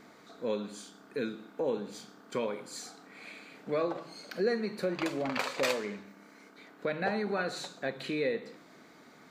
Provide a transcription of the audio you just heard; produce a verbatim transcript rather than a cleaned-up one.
All's, all's toys. Well, let me tell you one story. When I was a kid,